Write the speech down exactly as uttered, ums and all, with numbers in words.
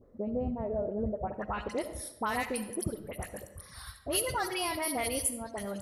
வெங்கைய நாயுடு அவர்கள் இந்த படத்தை பார்த்துட்டு பாராட்டு என்பது குறிப்பிடத்தக்கது. இந்த மாதிரியான நிறைய சினிமா தகவல்